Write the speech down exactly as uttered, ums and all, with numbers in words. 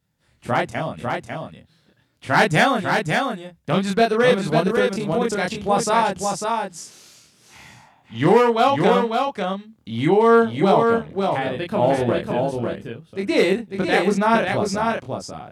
Try telling you. Try telling you. Try telling you. Try telling you. Don't just bet the Ravens. one to thirteen points got you plus odds. Plus odds. You're welcome. You're welcome. You're You're welcome. welcome. They all the way. All the way. Too, so. They did, they but did, that was not. That was not at plus odds.